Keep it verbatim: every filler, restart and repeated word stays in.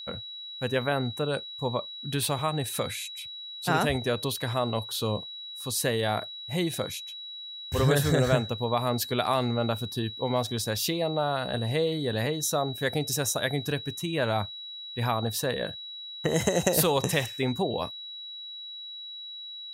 För att jag väntade på vad... Du sa Hanni först. Så ja. Då tänkte jag att då ska han också få säga hej först. Och då var jag tvungen att vänta på vad han skulle använda för typ... Om han skulle säga tjena eller hej eller hejsan. För jag kan inte, säga, jag kan inte repetera det Hanif säger. Så tätt in på.